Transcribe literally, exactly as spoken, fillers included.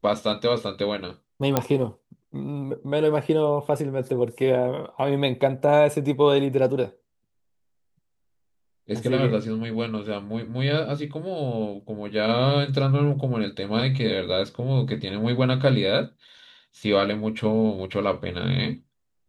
Bastante, bastante buena. Me imagino. Mm, Me lo imagino fácilmente porque a, a mí me encanta ese tipo de literatura. Es que Así la verdad que, sí es muy bueno, o sea, muy, muy a- así como, como ya entrando en- como en el tema de que de verdad es como que tiene muy buena calidad, sí vale mucho, mucho la pena, ¿eh?